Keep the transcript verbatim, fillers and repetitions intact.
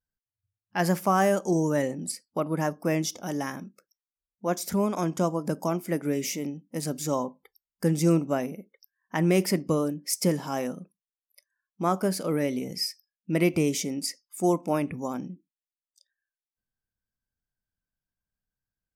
As a fire overwhelms what would have quenched a lamp, what's thrown on top of the conflagration is absorbed, consumed by it, and makes it burn still higher. Marcus Aurelius, Meditations four point one.